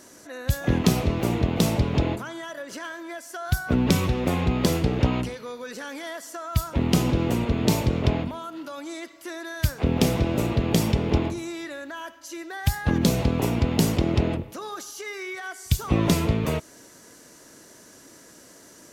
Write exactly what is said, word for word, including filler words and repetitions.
광야를 향해서 계곡을 향해서 먼동이 트는 이른 아침에 도시야 소